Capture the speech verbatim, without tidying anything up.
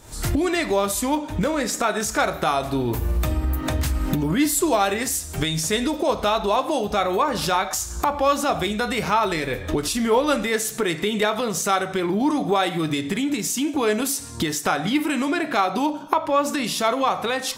O negócio não está descartado. Luis Suárez vem sendo cotado a voltar ao Ajax após a venda de Haller. O time holandês pretende avançar pelo uruguaio de trinta e cinco anos, que está livre no mercado após deixar o Atlético